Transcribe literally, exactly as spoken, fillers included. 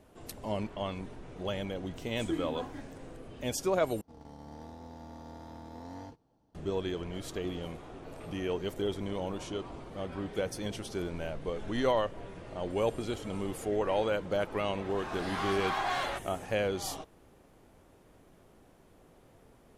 on on land that we can develop and still have a ability of a new stadium deal if there's a new ownership uh, group that's interested in that. But we are uh, well positioned to move forward. All that background work that we did uh, has